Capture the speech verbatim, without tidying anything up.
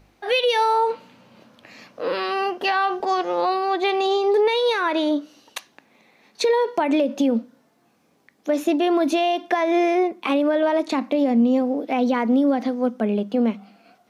Video hmm, क्या करूँ, मुझे नींद नहीं आ रही। चलो मैं पढ़ लेती हूँ। वैसे भी मुझे कल एनिमल वाला चैप्टर याद नहीं याद नहीं हुआ था, वो पढ़ लेती हूँ मैं।